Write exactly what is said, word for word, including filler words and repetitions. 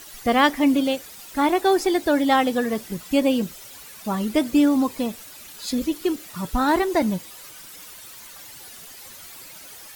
ഉത്തരാഖണ്ഡിലെ കരകൗശല തൊഴിലാളികളുടെ കൃത്യതയും വൈദഗ്ധ്യവുമൊക്കെ ശരിക്കും അപാരം തന്നെ.